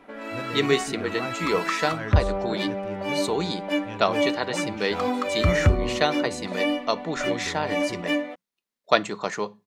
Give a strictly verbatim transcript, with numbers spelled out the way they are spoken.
因为行为人具有伤害的故意，所以导致他的行为仅属于伤害行为，而不属于杀人行为。换句话说，